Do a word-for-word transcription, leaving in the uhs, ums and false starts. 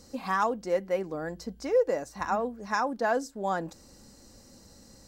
How did they learn to do this? How, how does one